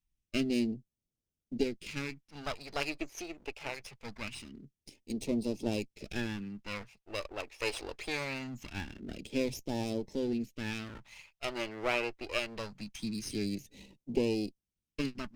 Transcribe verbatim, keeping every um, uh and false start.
and then their character, like, like you can see the character progression in terms of like um their like facial appearance, um, like hairstyle, clothing style, and then right at the end of the T V series, they end up